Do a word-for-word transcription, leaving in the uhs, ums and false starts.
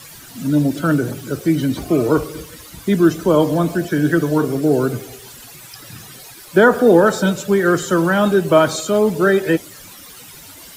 And then we'll turn to Ephesians four. Hebrews twelve, one through two. Hear the word of the Lord. Therefore, since we are surrounded by so great a